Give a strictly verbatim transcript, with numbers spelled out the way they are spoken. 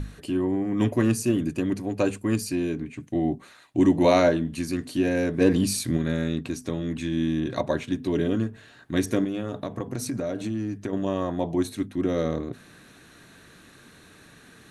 que eu não conheci ainda, e tenho muita vontade de conhecer, do tipo Uruguai, dizem que é belíssimo, né, em questão de a parte litorânea, mas também a, a própria cidade tem uma, uma boa estrutura.